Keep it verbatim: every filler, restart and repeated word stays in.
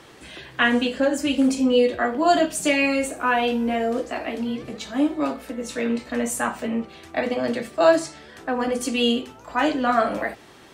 And because we continued our wood upstairs, I know that I need a giant rug for this room to kind of soften everything underfoot. I want it to be quite long.